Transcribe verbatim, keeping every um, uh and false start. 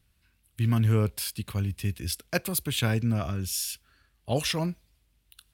Wie man hört, die Qualität ist etwas bescheidener als auch schon.